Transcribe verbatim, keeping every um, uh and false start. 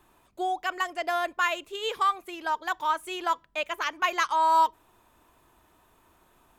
กูกำลังจะเดินไปที่ห้องซีล็อกแล้วขอซีล็อกเอกสารใบลาออก